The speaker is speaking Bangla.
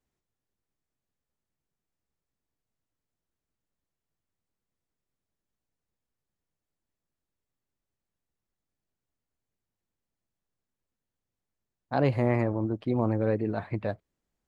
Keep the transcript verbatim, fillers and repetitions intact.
আরে হ্যাঁ হ্যাঁ বন্ধু, কি মনে করাই দিলা এটা।